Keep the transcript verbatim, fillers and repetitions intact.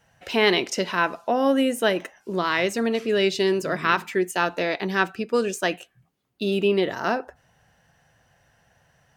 panic to have all these like lies or manipulations or half truths out there and have people just like eating it up.